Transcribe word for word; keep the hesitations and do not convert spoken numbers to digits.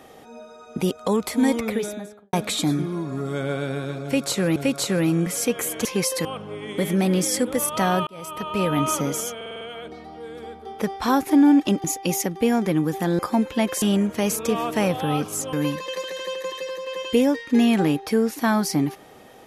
The Ultimate Christmas Collection, featuring featuring sixties history with many superstar guest appearances. The Parthenon is a building with a complex in festive favorites. Built nearly two thousand